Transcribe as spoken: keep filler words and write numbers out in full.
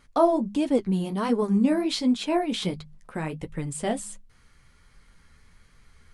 "Oh, give it me, and I will nourish and cherish it," cried the princess.